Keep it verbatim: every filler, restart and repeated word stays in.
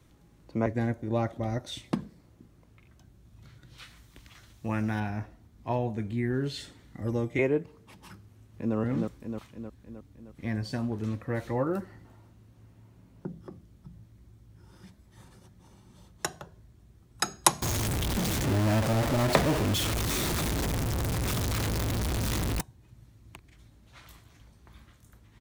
It's a magnetically locked box. When uh, all of the gears are located in the room in the, in the, in the, in the, and assembled in the correct order, and that back box opens.